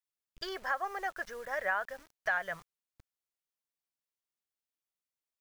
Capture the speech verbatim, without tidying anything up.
ఈ భవమునకు జూడ రాగం తాళం.